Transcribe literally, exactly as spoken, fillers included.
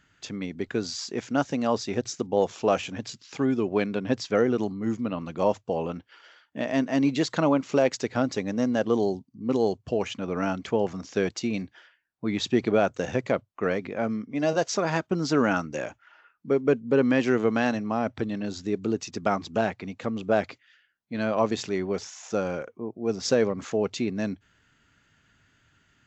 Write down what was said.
to me, because if nothing else, he hits the ball flush and hits it through the wind and hits very little movement on the golf ball. And and and he just kind of went flagstick hunting. And then that little middle portion of the round, twelve and thirteen, where you speak about the hiccup, Greg, um, you know, that sort of happens around there. But but but a measure of a man, in my opinion, is the ability to bounce back. And he comes back, you know, obviously with uh, with a save on fourteen. Then